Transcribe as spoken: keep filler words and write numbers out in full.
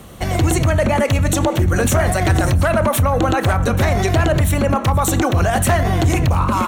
Music when I gotta give it to my people and friends. I got the incredible flow when I grab the pen. You gotta be feeling my power so you wanna attend. Yeah.